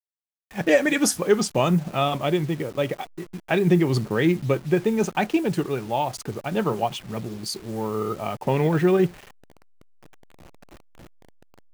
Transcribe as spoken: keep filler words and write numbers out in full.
Yeah, I mean, it was it was fun. Um, I didn't think it like I, I didn't think it was great, but the thing is, I came into it really lost because I never watched Rebels or uh, Clone Wars really.